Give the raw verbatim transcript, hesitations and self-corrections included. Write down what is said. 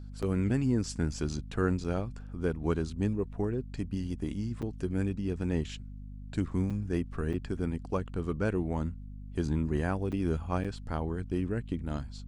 So in many instances, it turns out that what has been reported to be the evil divinity of a nation, to whom they pray to the neglect of a better one, is in reality the highest power they recognize.